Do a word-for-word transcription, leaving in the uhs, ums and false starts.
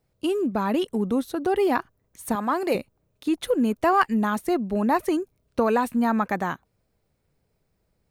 ᱤᱧ ᱵᱟᱹᱲᱤᱡ ᱩᱫᱩᱜᱥᱚᱫᱚᱨ ᱨᱮᱭᱟᱜ ᱥᱟᱢᱟᱝ ᱨᱮ ᱠᱤᱪᱷᱩ ᱱᱮᱛᱟᱣᱟᱜ ᱱᱟᱥᱮ ᱵᱳᱱᱟᱥ ᱤᱧ ᱛᱚᱞᱟᱥ ᱧᱟᱢ ᱟᱠᱟᱫᱟ ᱾